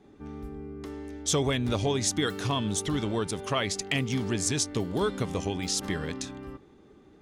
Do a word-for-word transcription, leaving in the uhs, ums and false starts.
So when the Holy Spirit comes through the words of Christ and you resist the work of the Holy Spirit,